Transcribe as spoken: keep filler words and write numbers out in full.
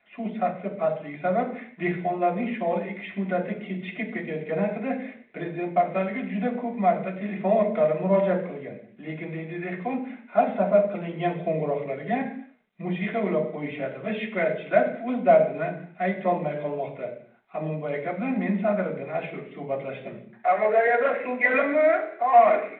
suv sathi pastligi sabab dehqonlarning sholi ekish muddati kechikib ketayotgani haqida Prezident portaliga juda ko'p marta telefon orqali murojaat qilgan. Lekin deydi dehqon, har safar qilingan qo'ng'iroqlarga musiqa ulab qo'yishadi va shikoyatchilar o'z dardini aytolmay qolmoqda. Amuba aka bilan men Sadriddin Ashur suhbatlashdim. Amuba aka suv keldimi? Hozir.